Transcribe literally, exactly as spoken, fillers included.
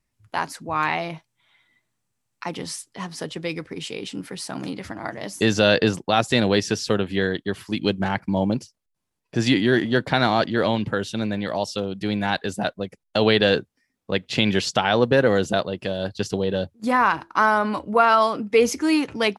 that's why I just have such a big appreciation for so many different artists. Is uh is Last Day in Oasis sort of your your Fleetwood Mac moment? Because you, you're you're kind of your own person, and then you're also doing that. Is that like a way to like change your style a bit, or is that like a, just a way to? Yeah. Um. Well, basically, like